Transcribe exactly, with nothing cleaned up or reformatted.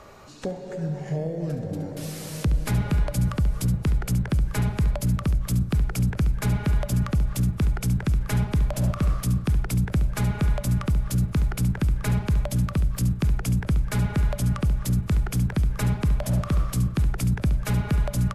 Fucking Hollywood.